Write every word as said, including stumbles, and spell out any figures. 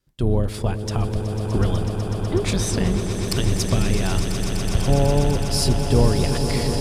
Door Flat Top Grilling. Interesting. And it's by uh, Paul Sidoriak.